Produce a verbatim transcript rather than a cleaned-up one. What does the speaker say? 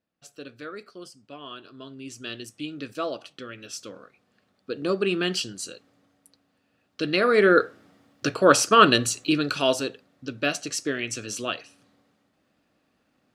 that a very close bond among these men is being developed during this story, but nobody mentions it. The narrator, the correspondent, even calls it the best experience of his life.